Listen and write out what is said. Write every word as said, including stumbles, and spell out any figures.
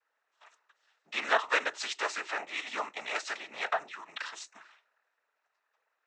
Demnach wendet sich das Evangelium in erster Linie an Judenchristen.